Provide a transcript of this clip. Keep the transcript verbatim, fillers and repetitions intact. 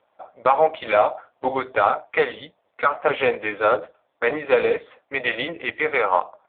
Barranquilla, Bogota, Cali, Carthagène des Indes, Manizales, Medellín et Pereira.